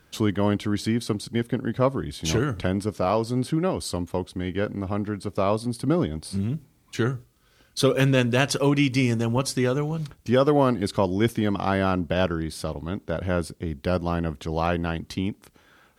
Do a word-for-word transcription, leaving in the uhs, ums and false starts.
actually going to receive some significant recoveries. You know, sure. Tens of thousands, who knows? Some folks may get in the hundreds of thousands to millions. Mm-hmm. Sure. So, and then that's O D D, and then what's the other one? The other one is called lithium-ion battery settlement. That has a deadline of July nineteenth.